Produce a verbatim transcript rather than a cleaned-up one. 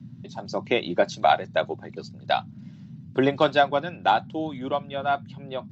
참석해 이같이 말했다고 밝혔습니다. 블링컨 장관은 나토 유럽연합 협력